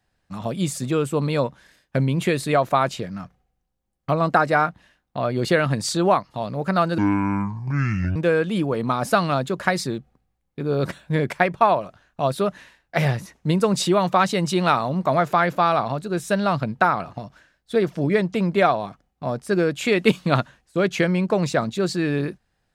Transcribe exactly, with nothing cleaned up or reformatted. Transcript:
然后意思就是说没有很明确是要发钱了，然后让大家哦、呃、有些人很失望。哦，我看到那个嗯的立委马上啊就开始这个那个开炮了。哦，说哎呀，民众期望发现金啦，我们赶快发一发了。哦，这个声浪很大了。哦，所以府院定调啊，哦，这个确定啊，所谓全民共享就是